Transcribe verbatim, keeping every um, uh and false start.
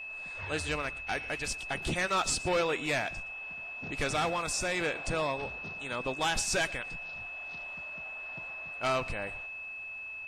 Ladies and gentlemen, I, I, I just I cannot spoil it yet because I want to save it until, you know, the last second. Okay.